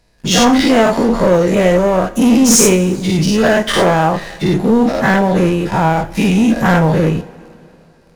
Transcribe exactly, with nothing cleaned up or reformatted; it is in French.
Jean-Pierre Coucol est alors évicé du directoire du groupe Amaury par Philippe Amaury.